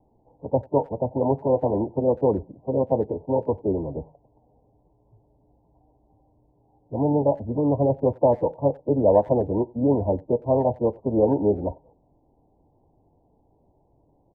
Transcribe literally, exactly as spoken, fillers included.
私と私の息子のためにそれを調理し、それを食べて死のうとしているのです。嫁が自分の話をした後、エリアは彼女に家に入ってパン菓子を作るように命じます。